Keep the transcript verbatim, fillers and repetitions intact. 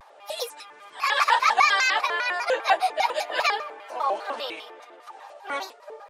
Oh, honey.